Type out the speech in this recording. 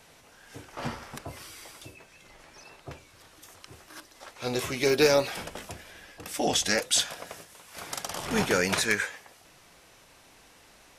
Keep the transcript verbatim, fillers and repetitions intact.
And if we go down four steps, we go into